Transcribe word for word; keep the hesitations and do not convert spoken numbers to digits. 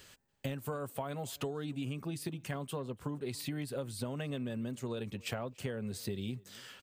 And for our final story, the Hinckley City Council has approved a series of zoning amendments relating to child care in the city.